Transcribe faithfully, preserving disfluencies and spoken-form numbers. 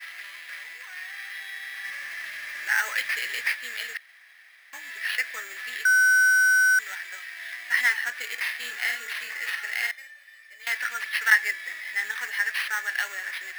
لا اوقات ال اتش تي ام ال بالسيكوال والبي لوحدها، فاحنا هنحط ال اتش تي ام ال والسي اس اس في الاخر ان هي تخلص بسرعه جدا. احنا هناخد الحاجات الصعبه الاول علشان